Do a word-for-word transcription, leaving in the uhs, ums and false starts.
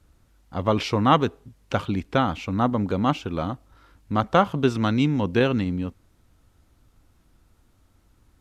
אבל שונה בתכליתה, שונה במגמה שלה, מתח בזמנים מודרניים יותר.